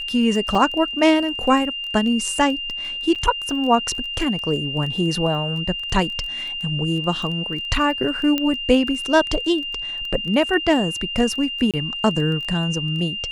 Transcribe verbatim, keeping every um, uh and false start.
He's a clockwork man and quite a funny sight. He talks and walks mechanically when he's wound up tight. And we've a hungry tiger who would babies love to eat, but never does because we feed him other kinds of meat.